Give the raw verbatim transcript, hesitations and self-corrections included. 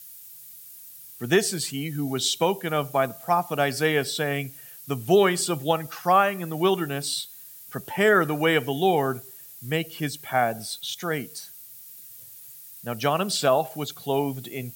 For this is he who was spoken of by the prophet Isaiah, saying, the voice of one crying in the wilderness, prepare the way of the Lord, make his paths straight. Now John himself was clothed in